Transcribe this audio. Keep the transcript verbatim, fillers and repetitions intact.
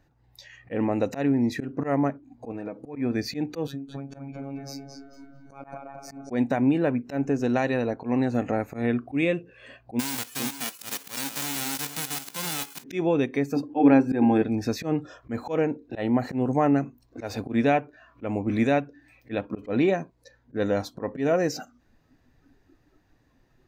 El mandatario inició el programa con el apoyo de ciento cincuenta millones para cincuenta mil habitantes del área de la colonia San Rafael Curiel, con un objetivo de que estas obras de modernización mejoren la imagen urbana, la seguridad, la movilidad y la plusvalía de las propiedades.